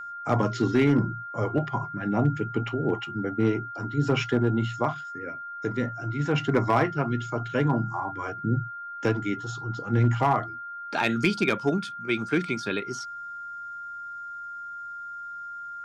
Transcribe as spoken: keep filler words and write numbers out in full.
Aber zu sehen, Europa, mein Land wird bedroht. Und wenn wir an dieser Stelle nicht wach werden, wenn wir an dieser Stelle weiter mit Verdrängung arbeiten, dann geht es uns an den Kragen. Ein wichtiger Punkt wegen Flüchtlingswelle ist,